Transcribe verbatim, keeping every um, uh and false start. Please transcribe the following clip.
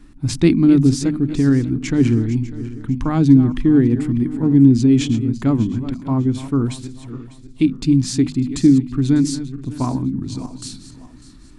A statement of the Secretary of the Treasury, comprising the period from the organization of the government to August first, eighteen sixty-two, presents the following results.